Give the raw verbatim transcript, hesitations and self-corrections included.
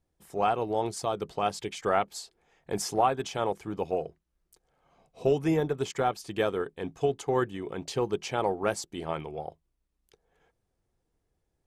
flat alongside the plastic straps and slide the channel through the hole. Hold the end of the straps together and pull toward you until the channel rests behind the wall.